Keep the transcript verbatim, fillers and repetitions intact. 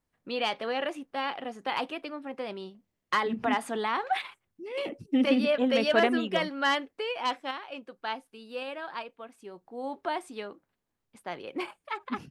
Mira, te voy a recitar, recetar, aquí la tengo enfrente de mí. Alprazolam, te, lle- El te mejor llevas un amigo. calmante, ajá, en tu pastillero, ahí por si ocupas, y yo, está bien.